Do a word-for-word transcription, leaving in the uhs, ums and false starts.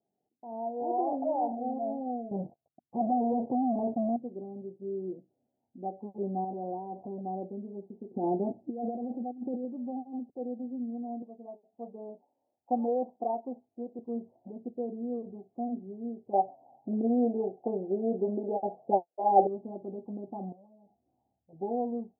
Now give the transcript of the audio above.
A Bahia tem um leque muito grande de, da culinária lá, a culinária bem diversificada. E agora você vai num período bom, um período junino, onde você vai poder comer os pratos típicos desse período, canjica, milho cozido, milho assado, você vai poder comer pamonha, bolos